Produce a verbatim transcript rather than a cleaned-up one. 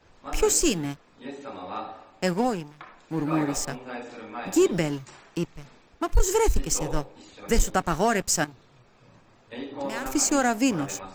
Ποιος είναι? Εγώ είμαι, μουρμούρισα. Γκίμπελ, είπε. Μα πώς βρέθηκες εδώ? Δεν σου τα απαγόρεψαν? Με άφησε ο Ραβίνος.